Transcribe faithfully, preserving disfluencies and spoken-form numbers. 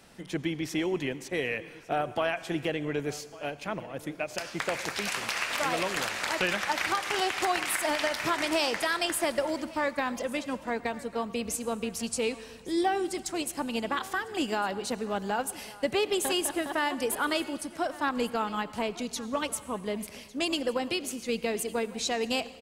future B B C audience here uh, by actually getting rid of this uh, channel. I think that's actually self-defeating right. in the long run. A, a couple of points uh, that have come in here. Danny said that all the programmes, original programmes, will go on B B C One, B B C Two. Loads of tweets coming in about Family Guy, which everyone loves. The B B C's confirmed it's unable to put Family Guy on iPlayer due to rights problems, meaning that when B B C Three goes, it won't be showing it.